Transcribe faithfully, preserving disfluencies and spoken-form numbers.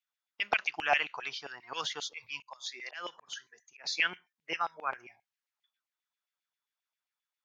En particular, el Colegio de Negocios es bien considerado por su investigación de vanguardia.